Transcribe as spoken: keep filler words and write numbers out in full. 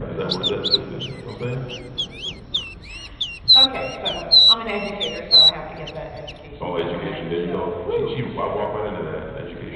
Okay, so I'm an educator, so I have to get that education. Oh, education, there you go. She, she, I walk right into that, education.